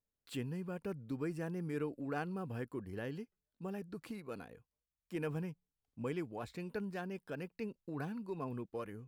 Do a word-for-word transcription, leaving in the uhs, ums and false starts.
चेन्नईबाट Dubai जाने मेरो उडानमा भएको ढिलाइले मलाई दुःखी बनायो किनभने मैले वासिङ्टन जाने कनेक्टिङ उडान गुमाउनु पर्यो।